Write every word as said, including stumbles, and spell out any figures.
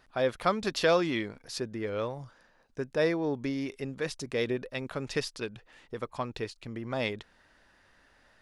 "I have come to tell you," said the Earl, "that they will be investigated and contested, if a contest can be made."